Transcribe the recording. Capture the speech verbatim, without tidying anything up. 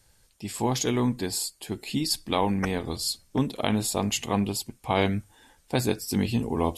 Die Vorstellung des türkisblauen Meeres und eines Sandstrandes mit Palmen versetzte mich in Urlaubsstimmung.